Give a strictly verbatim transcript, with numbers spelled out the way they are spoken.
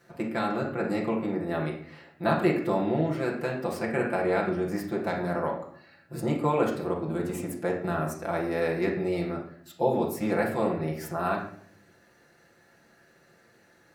Vatikánu pred niekoľkými dňami. Napriek tomu, že tento sekretariát už existuje takmer rok. Vznikol ešte v roku dvetisícpätnásť a je jedným z ovocí reformných snách